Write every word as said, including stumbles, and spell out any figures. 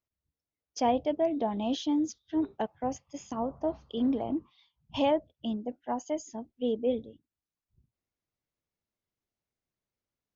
Charitable donations from across the south of England helped in the process of rebuilding.